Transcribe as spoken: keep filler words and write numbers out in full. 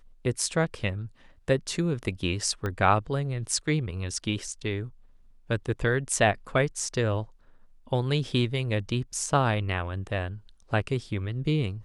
It struck him that two of the geese were gobbling and screaming as geese do, but the third sat quite still, only heaving a deep sigh now and then, like a human being.